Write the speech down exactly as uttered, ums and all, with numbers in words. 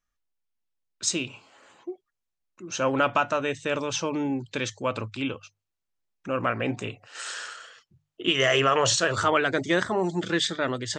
Sí, o sea, una pata de cerdo son tres cuatro kilos, normalmente. Y de ahí vamos, el jamón, la cantidad de jamón serrano que